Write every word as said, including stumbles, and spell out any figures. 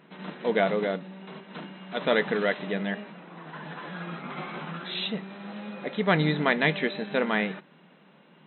Oh god, oh god. I thought I could have wrecked again there. Shit. I keep on using my nitrous instead of my